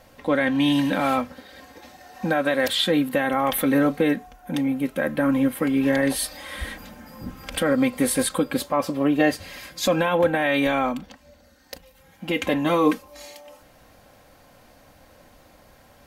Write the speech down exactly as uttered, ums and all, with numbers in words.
What I mean, uh, now that I've shaved that off a little bit, let me get that down here for you guys. Try to make this as quick as possible for you guys. So now when I um, get the note,